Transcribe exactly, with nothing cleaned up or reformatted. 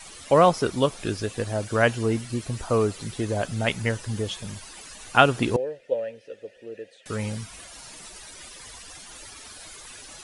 or else it looked as if it had gradually decomposed into that nightmare condition, out of the overflowings of the polluted stream.